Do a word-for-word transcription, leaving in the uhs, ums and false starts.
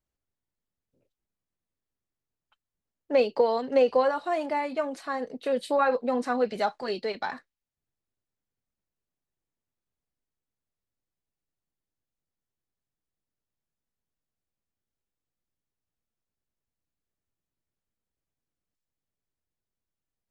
美国美国的话，应该用餐就出外用餐会比较贵，对吧？